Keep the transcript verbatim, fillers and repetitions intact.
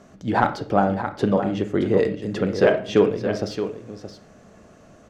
you had to plan, you had to not use your free hit in twenty-seven, surely. Surely.